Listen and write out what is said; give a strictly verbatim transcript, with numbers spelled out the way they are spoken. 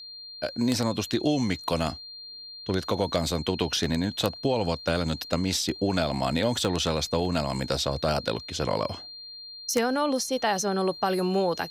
niin sanotusti ummikkona tulit koko kansan tutuksi, niin nyt sä oot puoli vuotta elänyt tätä missi-unelmaa. Niin onko se ollut sellaista unelmaa, mitä sä oot ajatellutkin sen oleva? Se on ollut sitä ja se on ollut paljon muuta.